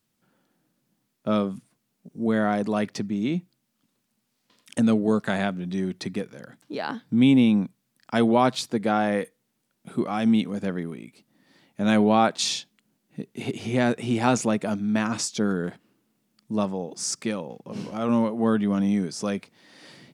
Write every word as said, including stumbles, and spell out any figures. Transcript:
of where I'd like to be and the work I have to do to get there. Yeah. Meaning I watch the guy who I meet with every week, and I watch he he has, he has like a master level skill. I don't know what word you want to use. Like